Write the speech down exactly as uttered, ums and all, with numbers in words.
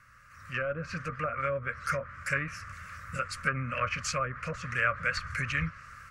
Yeah, this is the black velvet cock, Keith. That's been, I should say, possibly our best pigeon.